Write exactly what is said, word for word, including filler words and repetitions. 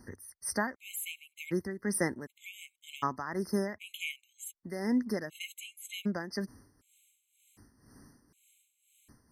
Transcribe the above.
Start thirty-three percent with all body care, then get a fifteen bunch of